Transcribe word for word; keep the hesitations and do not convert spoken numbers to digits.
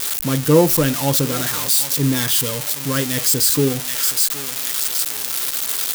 My girlfriend also got a house in Nashville, right next to school.